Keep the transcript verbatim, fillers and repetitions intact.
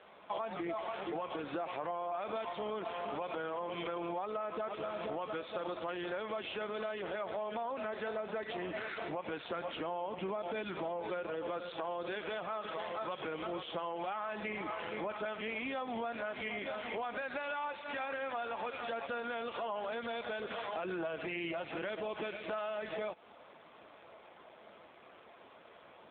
علي وبالزهراء بتول وبأم ولدت وبالسبطين وشبليهما نجل زكي وبالسجاد وبالباقر والصادق حق وبموسى وعلي وتقيا ونقي وبذا العسكر والحجة للقائم بال الذي يضرب بالسيف